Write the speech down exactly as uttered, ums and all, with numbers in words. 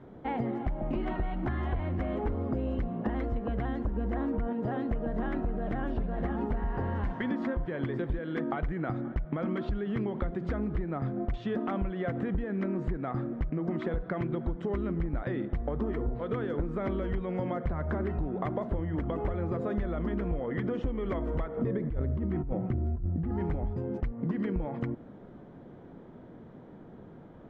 You don't make my head say to me. And she go down, she go down, bun down, she go down, she go down, she go down. Bini sevyale, sevyale, adina. Malmashile yingo kati chang dina. She amliya tibien nang zina. Nugum shel kam doko tol mina. Eh, odoyo, odoyo. Nzan la you long on my takarigo. Apart from you, back balance asanya la many more. You don't show me love, but baby girl, give me more, give me more, give me more.